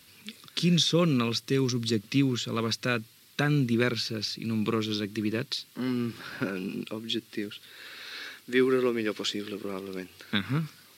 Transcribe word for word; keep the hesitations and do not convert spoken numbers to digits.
Quins són els teus objectius a l'abastar tan diverses i nombroses activitats? Mm, objectius. Viure el millor possible, probablement. Uh-huh.